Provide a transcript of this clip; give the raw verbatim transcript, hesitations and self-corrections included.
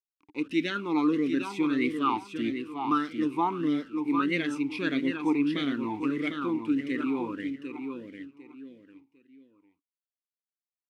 e ti danno la loro versione dei fatti, ma lo fanno in maniera sincera, col cuore in mano, è un racconto interiore.